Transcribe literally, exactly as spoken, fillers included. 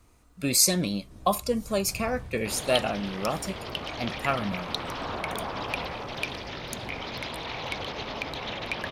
Buscemi often plays characters that are neurotic and paranoid.